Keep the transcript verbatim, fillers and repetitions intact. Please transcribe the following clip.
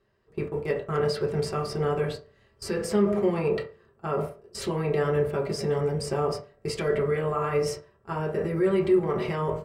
People get honest with themselves and others. So at some point of slowing down and focusing on themselves, they start to realize uh, that they really do want help.